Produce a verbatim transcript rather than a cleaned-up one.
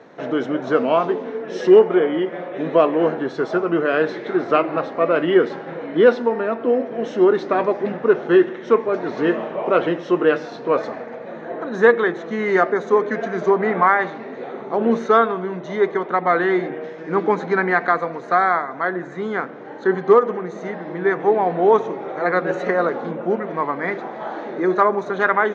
de dois mil e dezenove, sobre aí um valor de sessenta mil reais utilizado nas padarias. E nesse momento o senhor estava como prefeito. O que o senhor pode dizer para a gente sobre essa situação? Quero dizer, Cleiton, que a pessoa que utilizou a minha imagem, almoçando num dia que eu trabalhei e não consegui na minha casa almoçar, a Marlizinha, servidora do município, me levou um almoço, quero agradecer ela aqui em público novamente. Eu estava almoçando, já era mais